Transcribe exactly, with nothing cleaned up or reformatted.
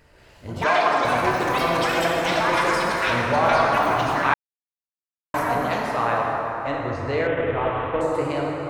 And in exile, and it was there that God spoke to him